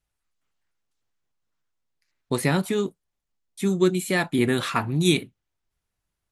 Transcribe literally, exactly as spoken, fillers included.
我想要就就问一下别的行业，